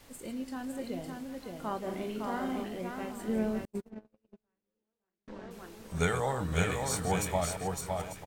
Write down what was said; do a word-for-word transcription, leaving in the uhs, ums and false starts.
It's any time of the day. Call them anytime at eight five zero. There are many sports podcasts.